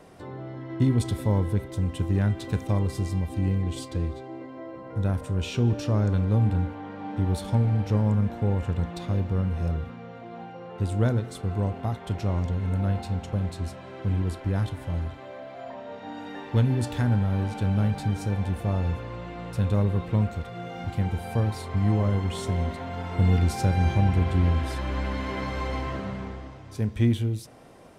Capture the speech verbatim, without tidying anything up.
He was to fall victim to the anti-Catholicism of the English state, and after a show trial in London, he was hung, drawn and quartered at Tyburn Hill. His relics were brought back to Drogheda in the nineteen twenties when he was beatified. When he was canonised in nineteen seventy-five, Saint Oliver Plunkett became the first new Irish saint for nearly seven hundred years. Saint Peter's